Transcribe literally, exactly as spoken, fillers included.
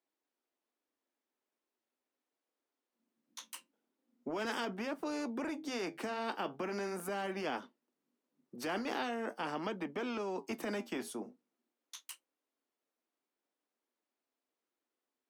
Wani abu ya fi burge ka a birnin Zaria? Jami'ar Ahmadu Bello ita nake so.